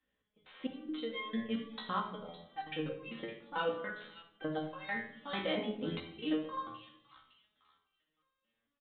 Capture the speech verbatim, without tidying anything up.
It seemed to them impossible, after the recent cloudburst, that the fire could find anything to feed upon.